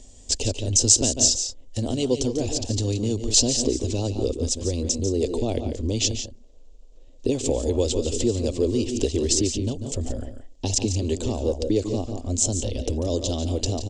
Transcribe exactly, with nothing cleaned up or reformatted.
was kept in suspense, and unable to rest until he knew precisely the value of Miss Brain's newly acquired information. Therefore, it was with a feeling of relief that he received a note from her, asking him to call at three o'clock on Sunday at the Royal John Hotel.